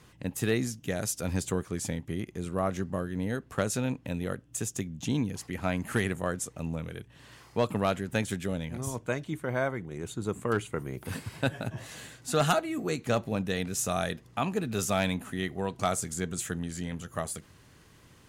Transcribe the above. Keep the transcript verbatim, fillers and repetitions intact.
And today's guest on Historically Saint Pete is Roger Barganier, president and the artistic genius behind Creative Arts Unlimited. Welcome, Roger. Thanks for joining us. Oh, thank you for having me. This is a first for me. So how do you wake up one day and decide, I'm going to design and create world-class exhibits for museums across the